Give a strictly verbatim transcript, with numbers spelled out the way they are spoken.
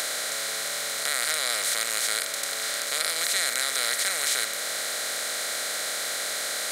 have fun with it. Well, we can now, though. I kind of wish I...